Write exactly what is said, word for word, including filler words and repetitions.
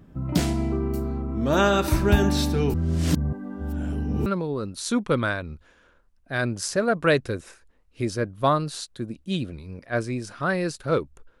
My friend stole Animal and Superman, and celebrateth his advance to the evening as his highest hope,